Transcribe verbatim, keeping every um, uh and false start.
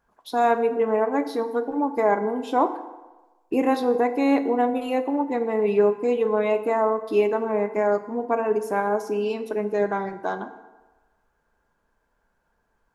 O sea, mi primera reacción fue como quedarme en shock y resulta que una amiga como que me vio que yo me había quedado quieta, me había quedado como paralizada así enfrente de la ventana.